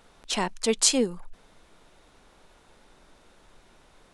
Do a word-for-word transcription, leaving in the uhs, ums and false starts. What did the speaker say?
Chapter two.